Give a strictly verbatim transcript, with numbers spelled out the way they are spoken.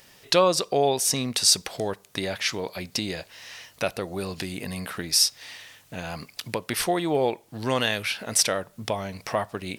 It does all seem to support the actual idea that there will be an increase. Um, but before you all run out and start buying property